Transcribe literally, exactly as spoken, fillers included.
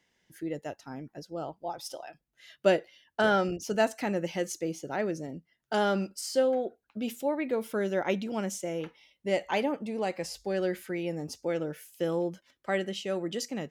food at that time as well. Well, I still am. But um, yeah. so that's kind of the headspace that I was in. Um, so before we go further, I do want to say that I don't do like a spoiler free and then spoiler filled part of the show. We're just going to